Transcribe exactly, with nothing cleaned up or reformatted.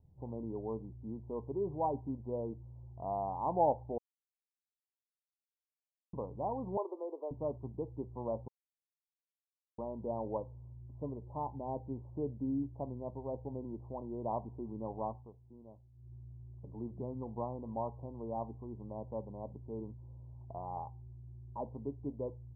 WrestleMania-worthy feud. So if it is Y two J, uh, I'm all for it. That was one of the main events I predicted for WrestleMania. Ran down what some of the top matches should be coming up at WrestleMania twenty-eight. Obviously, we know Rock versus Cena. I believe Daniel Bryan and Mark Henry, obviously, is a match I've been advocating. Uh, I predicted that